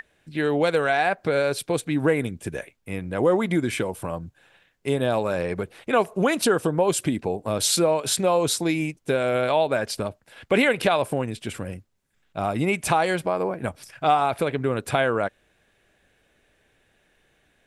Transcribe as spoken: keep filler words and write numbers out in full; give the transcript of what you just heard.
your weather app. Uh, it's supposed to be raining today in uh, where we do the show from in L A. But, you know, winter for most people, uh, so, snow, sleet, uh, all that stuff. But here in California, it's just rain. Uh, you need tires, by the way? No. Uh, I feel like I'm doing a tire rack.